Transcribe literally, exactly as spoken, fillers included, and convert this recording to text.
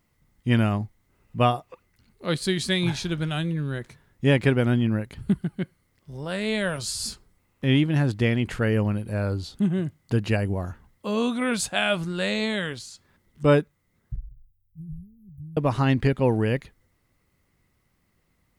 You know, but oh, so you're saying he should have been Onion Rick? Yeah, it could have been Onion Rick. Layers. It even has Danny Trejo in it as the Jaguar. Ogres have layers. But behind Pickle Rick